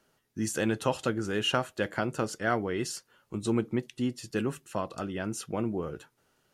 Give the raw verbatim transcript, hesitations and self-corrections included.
Sie ist eine Tochtergesellschaft der Qantas Airways und somit Mitglied der Luftfahrtallianz Oneworld.